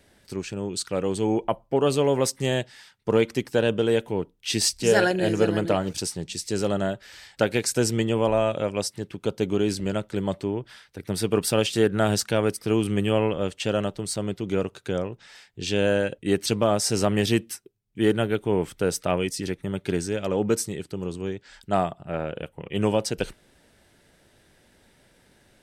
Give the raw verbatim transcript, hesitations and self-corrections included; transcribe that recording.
zrušenou sklerózou a porazilo vlastně projekty, které byly jako čistě zelené, environmentálně, zelené. Přesně, čistě zelené. Tak, jak jste zmiňovala vlastně tu kategorii změna klimatu, tak tam se propsala ještě jedna hezká věc, kterou zmiňoval včera na tom summitu Georg Kell, že je třeba se zaměřit jednak jako v té stávající, řekněme, krizi, ale obecně i v tom rozvoji na jako inovace,